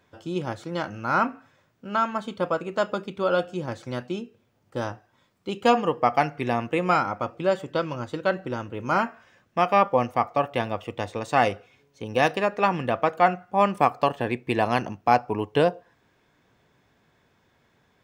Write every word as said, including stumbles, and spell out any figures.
bagi hasilnya enam. enam masih dapat kita bagi dua lagi, hasilnya tiga. tiga merupakan bilangan prima. Apabila sudah menghasilkan bilangan prima, maka pohon faktor dianggap sudah selesai. Sehingga kita telah mendapatkan pohon faktor dari bilangan empat puluh delapan.